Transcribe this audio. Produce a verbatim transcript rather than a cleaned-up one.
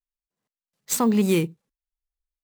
Sanglier.